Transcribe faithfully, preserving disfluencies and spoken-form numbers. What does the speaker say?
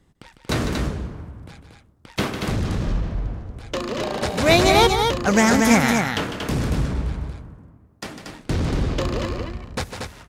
Bringing it around town.